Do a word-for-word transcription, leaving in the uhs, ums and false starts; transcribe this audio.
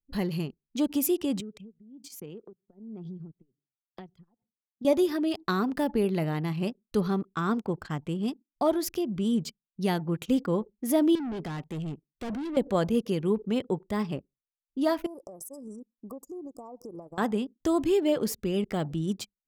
फल हैं जो किसी के जूठे बीज से उत्पन्न नहीं होते। अर्थात यदि हमें आम का पेड़ लगाना है तो हम आम को खाते हैं और उसके बीज या गुठली को जमीन में गाड़ते हैं, तभी वे पौधे के रूप में उगता है। या फिर ऐसे ही गुठली निकाल के लगा दें तो भी वे उस पेड़ का बीज